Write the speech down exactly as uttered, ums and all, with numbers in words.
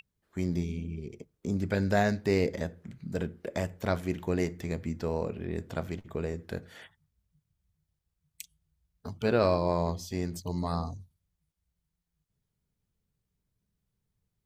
Quindi indipendente è, è tra virgolette, capito? Tra virgolette. Però sì, insomma,